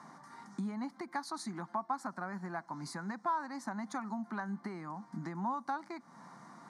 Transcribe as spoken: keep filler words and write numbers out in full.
Y en este caso sí, los papas a través de la Comisión de Padres han hecho algún planteo, de modo tal que